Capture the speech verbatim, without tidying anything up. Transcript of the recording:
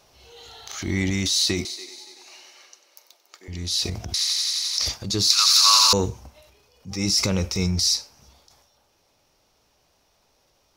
Pretty sick. Pretty sick. I just love how these kind of things